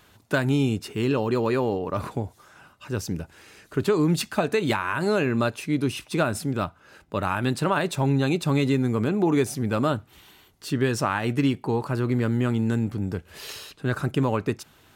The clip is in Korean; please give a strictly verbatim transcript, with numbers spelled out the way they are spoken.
땅이 제일 어려워요 라고 하셨습니다. 그렇죠. 음식할 때 양을 맞추기도 쉽지가 않습니다. 뭐 라면처럼 아예 정량이 정해져 있는 거면 모르겠습니다만 집에서 아이들이 있고 가족이 몇 명 있는 분들 저녁 한 끼 먹을 때